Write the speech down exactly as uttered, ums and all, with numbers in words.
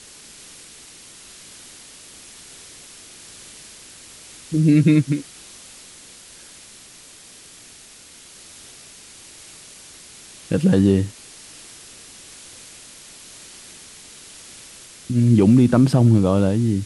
Nghịch là gì? Ừ, Dũng đi tắm xong rồi gọi là cái gì?